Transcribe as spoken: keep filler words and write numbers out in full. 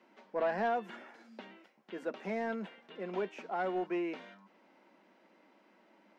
What I have is a pan in which I will be